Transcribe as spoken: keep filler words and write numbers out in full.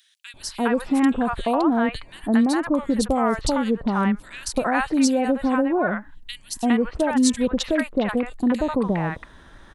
I was handcuffed all night and manacled to the bar part of the time for asking the others how they were, and was threatened with a straitjacket and a buckle gag.